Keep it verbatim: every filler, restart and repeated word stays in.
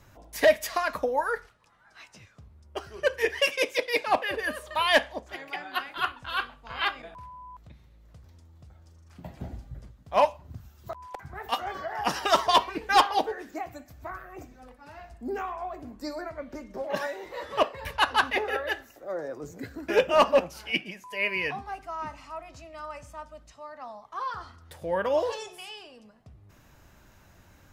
TikTok whore? I do. You know it is smile. Sorry, my mic is falling. Oh. Oh no! Yes, it's fine. You wanna cut it? No, I can do it. I'm a big boy. Oh, all right, let's go. Oh, jeez, Damien. Oh my God, how did you know I slept with Tortle? Ah. Tortle? His name.